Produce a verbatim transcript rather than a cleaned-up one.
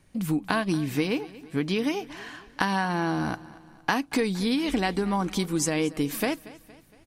Vous arrivez, je dirais, à accueillir la demande qui vous a été faite